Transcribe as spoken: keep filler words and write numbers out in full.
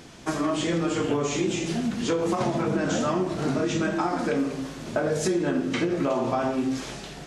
Mam przyjemność ogłosić, że uchwałą wewnętrzną daliśmy aktem elekcyjnym dyplom pani